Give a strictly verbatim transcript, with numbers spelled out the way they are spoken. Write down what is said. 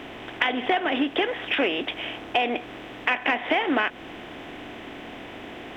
alisema he came straight and akasema